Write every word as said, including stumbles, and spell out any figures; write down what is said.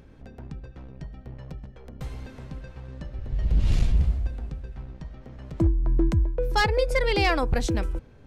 Furniture വിലയാണോ പ്രശ്നം?